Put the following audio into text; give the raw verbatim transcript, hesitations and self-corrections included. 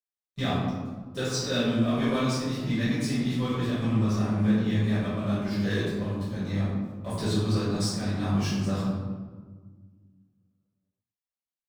Ja, das ähm, aber wir wollen das hier nicht in die Länge ziehen. Ich wollte euch einfach nur mal sagen, wenn ihr gerne online bestellt und wenn ihr auf der Suche seid nach skandinavischen Sachen